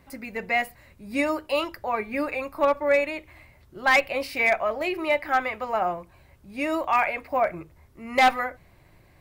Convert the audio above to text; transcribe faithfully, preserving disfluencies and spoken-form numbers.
to be the best you Incorporated or you Incorporated. Like and share or leave me a comment below. You are important. Never